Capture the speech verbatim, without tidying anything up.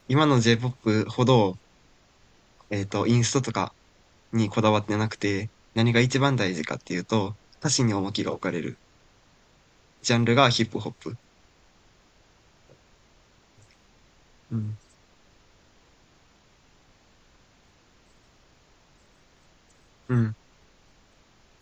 今の J-ポップ ほど、えっと、インストとかにこだわってなくて、何が一番大事かっていうと、歌詞に重きが置かれる。ジャンルがヒップホップ。うん。うん。